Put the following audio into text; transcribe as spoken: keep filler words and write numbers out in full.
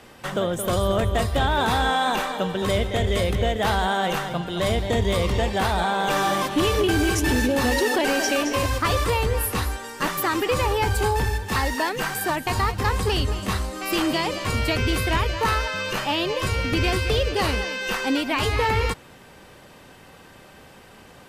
तो सौ टका कंप्लेट रे कराय कंप्लेट रे कराय हीर म्यूजिक स्टूडियो रजू करे छे। हाय फ्रेंड्स, आप सांभળી રહ્યા છો આલ્બમ सौ टका complete singer Jagdish Rathwa and विरल तीरगढ़ અને રાઇટર